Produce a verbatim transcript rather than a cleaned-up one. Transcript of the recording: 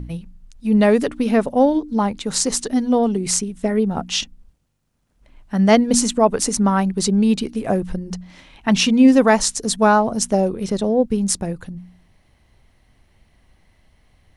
You know that we have all liked your sister-in-law Lucy very much." And then Missus Roberts's mind was immediately opened, and she knew the rest as well as though it had all been spoken.